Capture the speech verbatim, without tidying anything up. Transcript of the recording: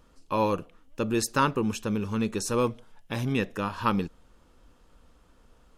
اور طبرستان پر مشتمل ہونے کے سبب اہمیت کا حامل.